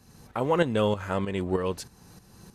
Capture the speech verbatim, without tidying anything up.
I want to know how many worlds